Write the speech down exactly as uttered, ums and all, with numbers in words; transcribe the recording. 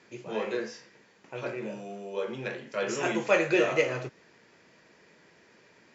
oh that's hard to I mean like If I don't know if ya